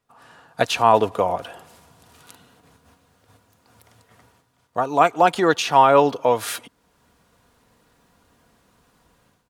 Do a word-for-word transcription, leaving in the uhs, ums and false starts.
a child of God. Right? Like, like you're a child of